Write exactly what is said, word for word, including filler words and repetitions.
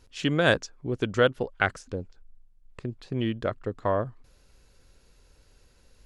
She met with a dreadful accident, continued Doctor Carr.